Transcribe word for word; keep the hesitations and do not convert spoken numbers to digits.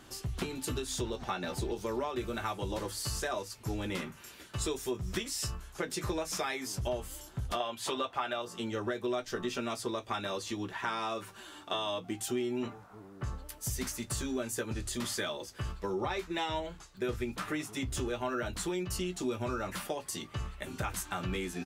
into the solar panel. So overall, you're going to have a lot of cells going in. So for this particular size of um, solar panels, in your regular traditional solar panels, you would have uh, between sixty-two and seventy-two cells, but right now they've increased it to one hundred twenty to one hundred forty, and that's amazing.